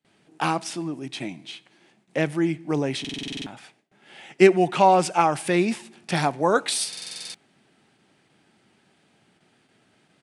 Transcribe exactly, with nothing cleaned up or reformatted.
Absolutely change every relationship we have. It will cause our faith to have works.